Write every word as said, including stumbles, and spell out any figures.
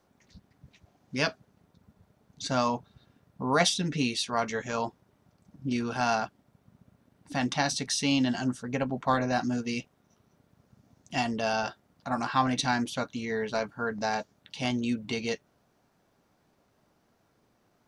Yep. So, rest in peace, Roger Hill. You, uh, fantastic scene, an unforgettable part of that movie. And, uh, I don't know how many times throughout the years I've heard that, "Can you dig it?"